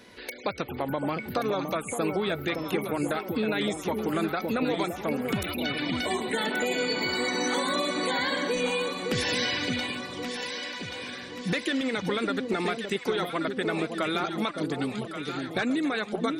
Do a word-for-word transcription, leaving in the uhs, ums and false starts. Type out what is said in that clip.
Patababa, Talava Sanguya de Kivonda, Nais Wakulanda, number one song. Deke mingi na kulanda bit na matiko ya kwanda pena mukala makandeni. Dani ma ya kubaki